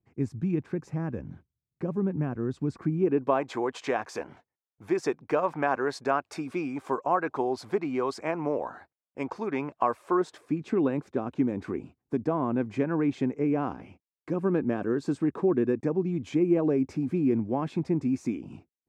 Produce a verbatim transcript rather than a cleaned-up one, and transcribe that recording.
is Beatrix Haddon. Government Matters was created by George Jackson. Visit gov matters dot t v for articles, videos, and more, including our first feature-length documentary, The Dawn of Generation A I. Government Matters is recorded at W J L A T V in Washington, D C